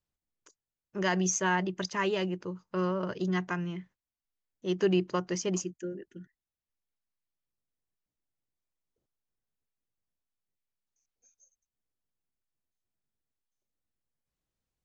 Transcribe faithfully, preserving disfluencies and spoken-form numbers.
nggak bisa dipercaya gitu eh, ingatannya. Itu di plot twistnya di situ gitu.